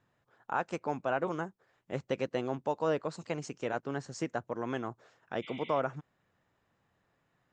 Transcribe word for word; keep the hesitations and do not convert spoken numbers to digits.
a que comprar una este, que tenga un poco de cosas que ni siquiera tú necesitas, por lo menos. Hay computadoras